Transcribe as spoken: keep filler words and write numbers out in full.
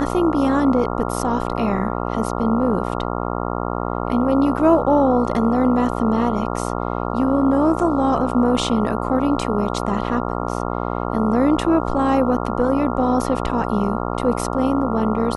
Nothing beyond it but soft air has been moved. And when you grow old and learn mathematics, you will know the law of motion according to which that happens, and learn to apply what the billiard balls have taught you to explain the wonders